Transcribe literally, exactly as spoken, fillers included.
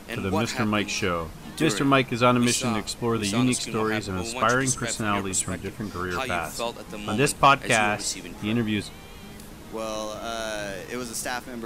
to the Mister Mike Show. Mister Mike is on a mission to explore the unique stories of inspiring personalities from different career paths. On this podcast, he interviews... Well, uh, it was a staff member